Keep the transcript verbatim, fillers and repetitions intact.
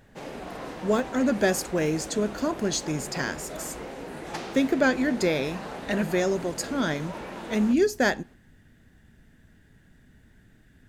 What are the best ways to accomplish these tasks? Think about your day and available time and use that